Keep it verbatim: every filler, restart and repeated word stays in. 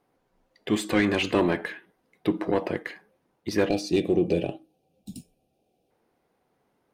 "Tu stoi nasz domek, tu płotek i zaraz jego rudera."